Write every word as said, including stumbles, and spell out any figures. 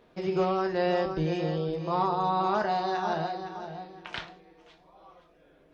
گل بیمار